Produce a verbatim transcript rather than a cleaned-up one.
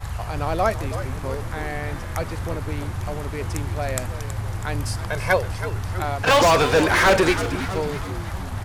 And I like these people, and I just want to be, I want to be a team player, and and help, help, help. Um, rather than how do these people